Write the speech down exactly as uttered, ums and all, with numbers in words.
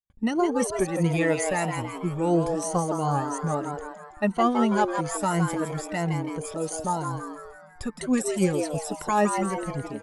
Nella whispered in the ear of Samuel, who rolled his solemn eyes, nodded, and following up these signs of understanding with a slow smile, took to his heels with surprising rapidity.